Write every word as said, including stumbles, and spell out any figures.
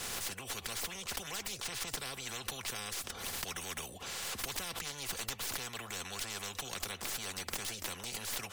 Zase důchod na sluníčku, mladí Češi tráví velkou část pod vodou. Potápění v egyptském Rudém moři je velkou atrakcí a někteří tamní instruktoři